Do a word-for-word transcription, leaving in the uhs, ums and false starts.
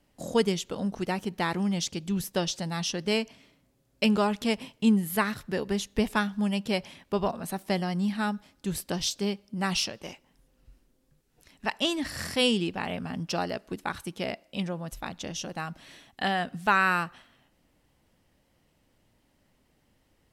خودش به اون کودک درونش که دوست داشته نشده، انگار که این زخم بهش بفهمونه که بابا مثلا فلانی هم دوست داشته نشده. و این خیلی برای من جالب بود وقتی که این رو متوجه شدم. و